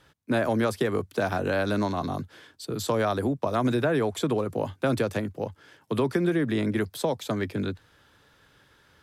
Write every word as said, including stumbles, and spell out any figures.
Nej, om jag skrev upp det här eller någon annan så sa ju allihopa, ja men det där är jag också dålig på. Det har inte jag tänkt på. Och då kunde det ju bli en gruppsak som vi kunde